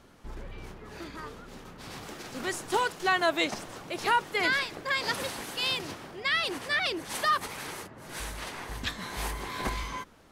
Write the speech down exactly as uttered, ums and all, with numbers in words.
Du bist tot, kleiner Wicht! Ich hab dich! Nein, nein, lass mich gehen! Nein, nein, stopp!